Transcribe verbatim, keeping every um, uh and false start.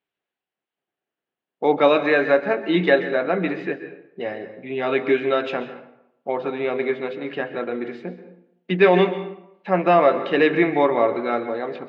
O Galadriel zaten ilk elflerden birisi. Yani dünyada gözünü açan, Orta Dünya'da gözünü açan ilk elflerden birisi. Bir de onun bir tane daha vardı. Celebrimbor vardı galiba. Yanlış hatırlamıyorum.